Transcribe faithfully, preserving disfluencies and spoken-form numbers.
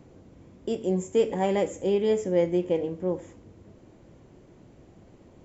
it instead highlights areas where they can improve